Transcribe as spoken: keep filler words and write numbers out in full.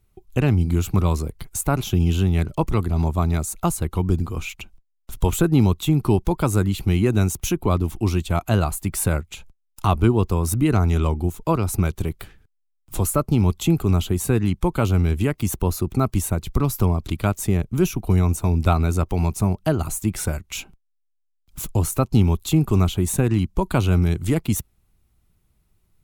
Remigiusz Mrozek, starszy inżynier oprogramowania z Asseco Bydgoszcz. W poprzednim odcinku pokazaliśmy jeden z przykładów użycia Elasticsearch, a było to zbieranie logów oraz metryk. W ostatnim odcinku naszej serii pokażemy, w jaki sposób napisać prostą aplikację wyszukującą dane za pomocą Elasticsearch. W ostatnim odcinku naszej serii pokażemy, w jaki sposób